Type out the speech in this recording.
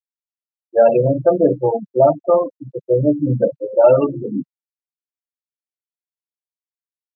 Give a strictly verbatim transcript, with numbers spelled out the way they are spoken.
Se alimentan de zooplancton y pequeños invertebrados bentónicos.